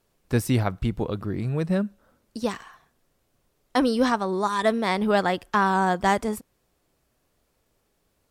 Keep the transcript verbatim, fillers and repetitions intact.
Does he have people agreeing with him? Yeah. I mean, you have a lot of men who are like, uh, that does